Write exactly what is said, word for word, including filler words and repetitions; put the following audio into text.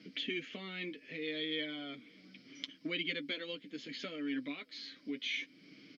to find a, a uh, way to get a better look at this accelerator box, which